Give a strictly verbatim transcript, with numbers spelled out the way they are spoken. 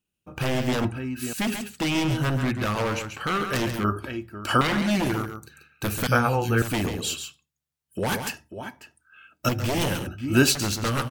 pay them fifteen hundred dollars per acre per year to fallow their fields. What? What? Again, this does not